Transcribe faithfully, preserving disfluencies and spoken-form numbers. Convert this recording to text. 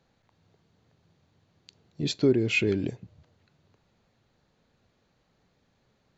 история шелли